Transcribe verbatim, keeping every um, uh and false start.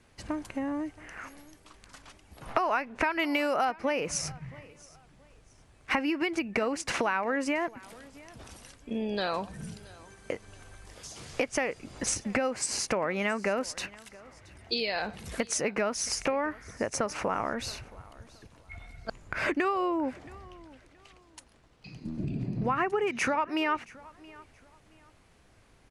Oh, I found a new uh, place. Have you been to Ghost Flowers yet? No. It, it's a ghost store, you know, Ghost? Yeah. It's a ghost store that sells flowers. No! Why would it drop me off?